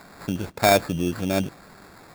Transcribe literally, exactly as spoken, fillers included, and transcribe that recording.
of passages, and I